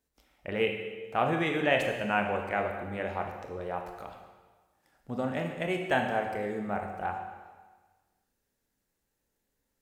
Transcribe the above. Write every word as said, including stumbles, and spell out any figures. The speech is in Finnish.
Eli tämä on hyvin yleistä, että näin voi käydä, kun mielenharjoittelua jatkaa. Mutta on erittäin tärkeää ymmärtää,